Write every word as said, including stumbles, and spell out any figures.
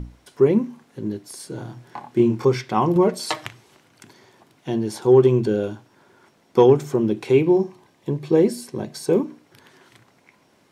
spring, and it's uh, being pushed downwards and is holding the bolt from the cable in place like so.